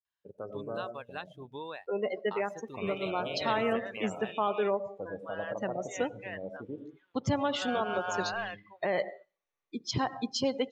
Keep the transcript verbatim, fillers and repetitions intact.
Bunda badla şubu है. Böyle edebiyatta kullanılan child is the father of teması. Bu tema şunu anlatır. Ee, içe, içerideki